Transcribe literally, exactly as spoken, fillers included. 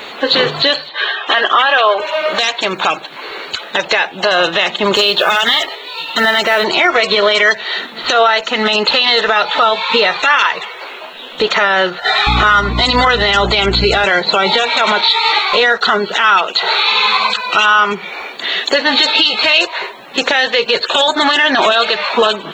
which is just an auto vacuum pump. I've got the vacuum gauge on it, and then I got an air regulator so I can maintain it at about twelve P S I, because um, any more than that will damage the udder, so I adjust how much air comes out. Um, this is just heat tape, because it gets cold in the winter and the oil gets plugged